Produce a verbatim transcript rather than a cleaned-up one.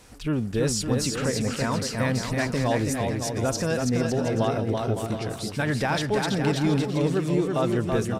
through this, once you create an account and connecting all these things. So that's going to enable a lot of cool features. Now your dashboard is going to give you an overview of your business.